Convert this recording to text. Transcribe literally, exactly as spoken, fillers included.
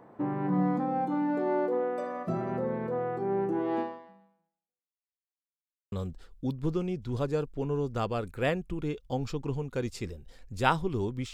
উদ্বোধনী দুহাজার পনেরো দাবার গ্র্যান্ড ট্যুরে অংশগ্রহণকারী ছিলেন, যা হল বিশ্বের